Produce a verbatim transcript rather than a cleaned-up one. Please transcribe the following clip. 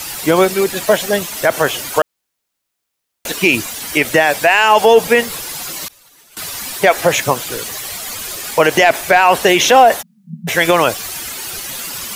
You know what I mean with this pressure thing? That pressure pressure is the key. If that valve opens, that pressure comes through. But if that valve stays shut, pressure ain't going away.